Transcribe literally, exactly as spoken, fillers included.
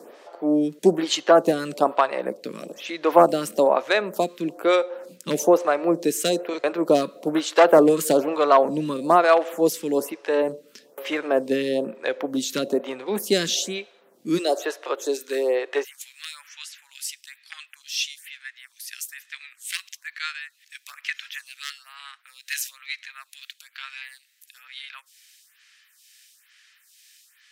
cu publicitatea în campania electorală. Și dovada asta o avem, faptul că au fost mai multe site-uri, pentru ca publicitatea lor să ajungă la un număr mare, au fost folosite firme de publicitate din Rusia și în acest proces de dezinformare au fost folosite conturi și firme din Rusia. Asta este un fapt pe care Parchetul General l-a dezvăluit în raportul pe care ei l-au